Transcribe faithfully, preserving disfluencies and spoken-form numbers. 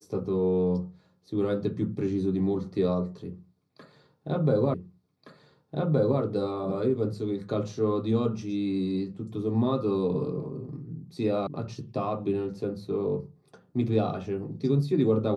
stato sicuramente più preciso di molti altri. E vabbè, guarda, e vabbè, guarda, io penso che il calcio di oggi, tutto sommato, sia accettabile, nel senso mi piace. Ti consiglio di guardare